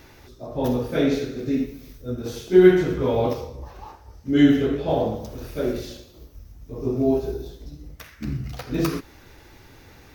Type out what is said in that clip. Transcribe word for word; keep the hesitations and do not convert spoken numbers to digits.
upon the face of the deep, and the Spirit of God moved upon the face of the waters. This